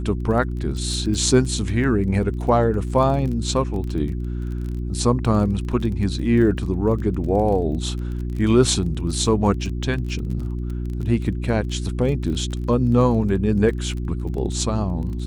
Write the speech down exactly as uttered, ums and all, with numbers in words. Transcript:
of practice, his sense of hearing had acquired a fine subtlety, and sometimes putting his ear to the rugged walls, he listened with so much attention that he could catch the faintest, unknown, and inexplicable sounds.